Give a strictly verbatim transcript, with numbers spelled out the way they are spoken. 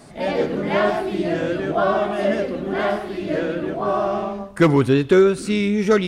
Aide-nous la fille du roi, aide-nous la fille du roi. Que vous êtes si jolie.